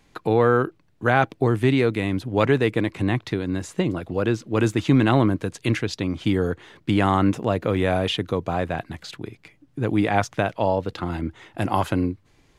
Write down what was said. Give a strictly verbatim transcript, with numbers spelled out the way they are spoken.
or rap or video games, what are they going to connect to in this thing? Like, what is what is the human element that's interesting here beyond like, oh, yeah, I should go buy that next week? That we ask that all the time and often